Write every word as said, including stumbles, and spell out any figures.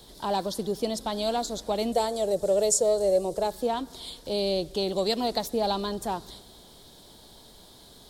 a la Constitución española, a esos cuarenta años de progreso, de democracia, eh, que el Gobierno de Castilla-La Mancha